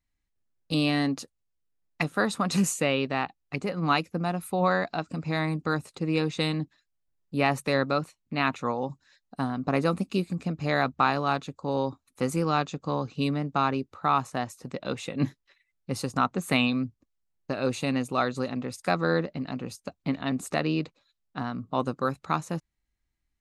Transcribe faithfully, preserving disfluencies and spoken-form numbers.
And I first want to say that I didn't like the metaphor of comparing birth to the ocean. Yes, they're both natural, um, but I don't think you can compare a biological, physiological, human body process to the ocean. It's just not the same. The ocean is largely undiscovered and, underst- and unstudied, um, while the birth process